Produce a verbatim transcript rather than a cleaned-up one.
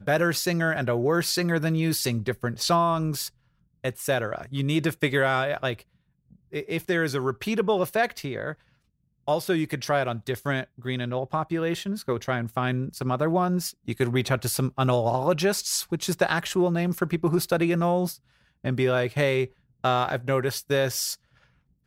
better singer and a worse singer than you sing different songs, et cetera. You need to figure out, like, if there is a repeatable effect here. Also, you could try it on different green anole populations. Go try and find some other ones. You could reach out to some anologists, which is the actual name for people who study anoles, and be like, hey, uh, I've noticed this.